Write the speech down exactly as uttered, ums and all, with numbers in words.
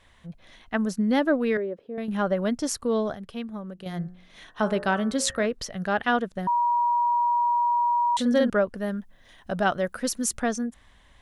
and was never weary of hearing how they went to school and came home again, how they got into scrapes and got out of them, and broke them, about their Christmas presents,